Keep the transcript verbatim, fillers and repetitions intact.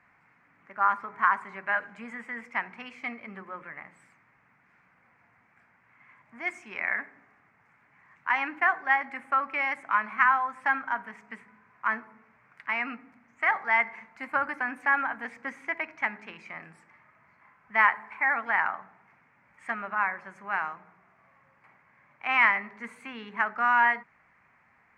The gospel passage about Jesus' temptation in the wilderness. This year, I am felt led to focus on how some of the spe- on I am felt led to focus on some of the specific temptations that parallel some of ours as well, and to see how God